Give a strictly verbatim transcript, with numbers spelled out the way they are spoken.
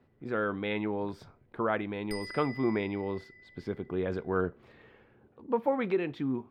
These are manuals, karate manuals, kung fu manuals specifically, as it were. Before we get into